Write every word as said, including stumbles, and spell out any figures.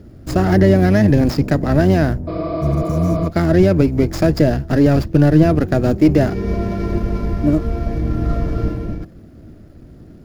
Tak ada yang aneh dengan sikap anaknya. Apakah Arya baik-baik saja? Arya sebenarnya berkata tidak.